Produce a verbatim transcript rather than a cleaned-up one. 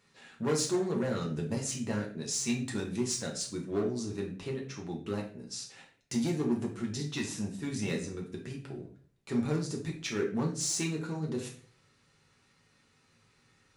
Whilst all around the massy darkness seemed to invest us with walls of impenetrable blackness, together with the prodigious enthusiasm of the people, composed a picture at once scenical and